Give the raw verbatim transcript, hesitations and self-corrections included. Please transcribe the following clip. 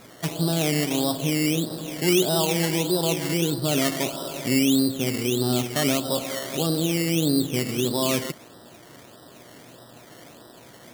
الرحمن الرحيم قل أعوذ برب الفلق من شر ما خلق ومن شر غاسق